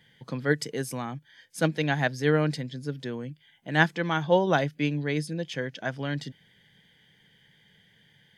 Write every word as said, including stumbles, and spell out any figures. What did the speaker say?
will convert to Islam, something I have zero intentions of doing, and after my whole life being raised in the church, I've learned to